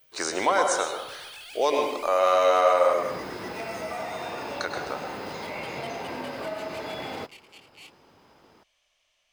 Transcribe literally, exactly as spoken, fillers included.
занимается, он, э, как это,